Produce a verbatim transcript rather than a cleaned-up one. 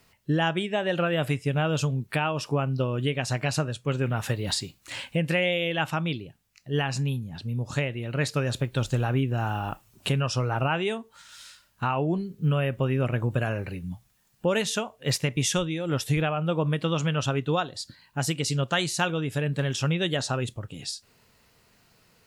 La vida del radioaficionado es un caos cuando llegas a casa después de una feria así. Entre la familia, las niñas, mi mujer y el resto de aspectos de la vida que no son la radio, aún no he podido recuperar el ritmo. Por eso, este episodio lo estoy grabando con métodos menos habituales, así que si notáis algo diferente en el sonido ya sabéis por qué es.